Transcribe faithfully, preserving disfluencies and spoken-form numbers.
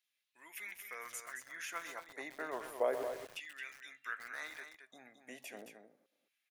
Roofing felts are usually a paper or fiber material impregnated in bitumen.